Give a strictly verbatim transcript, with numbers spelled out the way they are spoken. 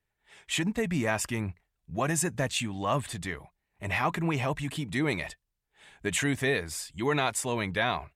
Shouldn't they be asking, what is it that you love to do, and how can we help you keep doing it? The truth is, you are not slowing down.